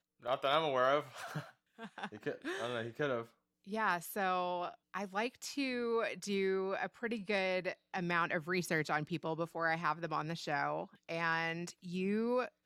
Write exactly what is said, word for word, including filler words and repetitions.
Not that I'm aware of. He could, I don't know. He could have. Yeah. So I like to do a pretty good amount of research on people before I have them on the show. And you